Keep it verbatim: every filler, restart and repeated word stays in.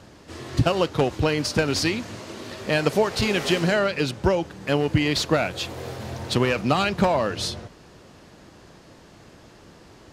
Tellico Plains, Tennessee. And the fourteen of Jim Hara is broke and will be a scratch. So we have nine cars.